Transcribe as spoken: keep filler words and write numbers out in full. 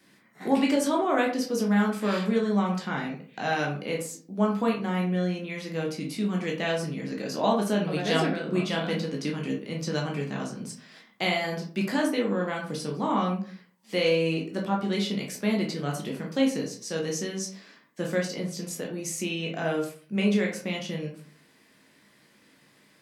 Well, because Homo erectus was around for a really long time. Um, it's one point nine million years ago to two hundred thousand years ago. So all of a sudden oh, we jump really we jump time. into the two hundred into the one hundred thousands. And because they were around for so long, they the population expanded to lots of different places. So this is the first instance that we see of major expansion